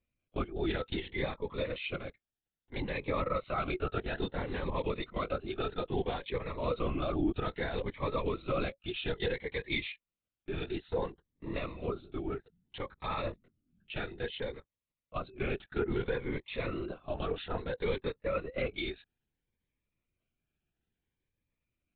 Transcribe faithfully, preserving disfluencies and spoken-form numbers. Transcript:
hogy újra kisdiákok lehessenek. Mindenki arra számított, hogy ezután nem habozik majd az igazgató bácsi, hanem azonnal útra kell, hogy hazahozza a legkisebb gyerekeket is. Ő viszont nem mozdult, csak állt, csendesen. Az őt körülvevő csend hamarosan betöltötte az egész